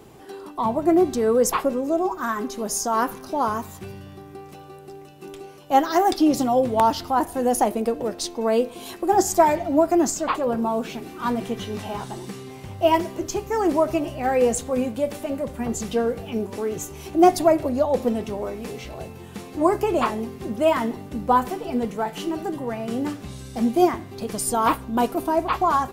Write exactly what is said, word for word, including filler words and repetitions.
All we're going to do is put a little onto a soft cloth. And I like to use an old washcloth for this. I think it works great. We're going to start working a circular motion on the kitchen cabinet. And particularly work in areas where you get fingerprints, dirt, and grease. And that's right where you open the door usually. Work it in, then buff it in the direction of the grain, and then take a soft microfiber cloth